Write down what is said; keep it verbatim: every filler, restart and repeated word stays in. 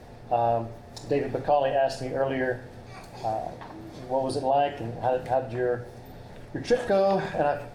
Um, David Bacali asked me earlier, uh, what was it like and how, how did your your trip go? And I